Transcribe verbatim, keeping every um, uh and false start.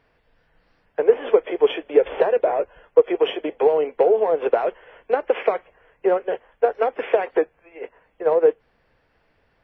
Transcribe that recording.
And this is what people should be upset about, what people should be blowing bullhorns about, not the fact, you know, not, not the fact that, you know, that